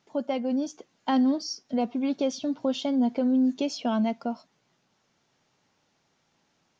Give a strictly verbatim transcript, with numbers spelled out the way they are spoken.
protagonistes annoncent la publication prochaine d'un communiqué sur un accord.